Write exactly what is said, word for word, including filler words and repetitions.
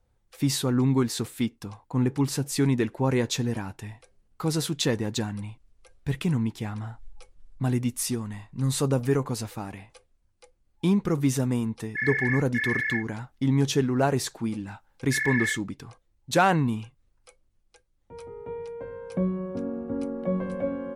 Fisso a lungo il soffitto, con le pulsazioni del cuore accelerate. Cosa succede a Gianni? Perché non mi chiama? Maledizione, non so davvero cosa fare. Improvvisamente, dopo un'ora di tortura, il mio cellulare squilla. Rispondo subito. Gianni!